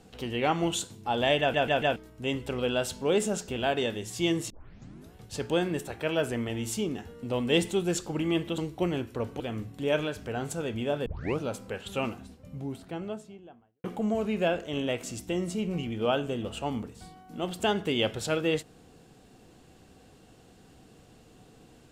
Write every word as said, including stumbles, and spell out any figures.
que llegamos a la era bla, bla, bla. Dentro de las proezas que el área de ciencia se pueden destacar las de medicina, donde estos descubrimientos son con el propósito de ampliar la esperanza de vida de todas las personas, buscando así la mayor comodidad en la existencia individual de los hombres. No obstante, y a pesar de esto,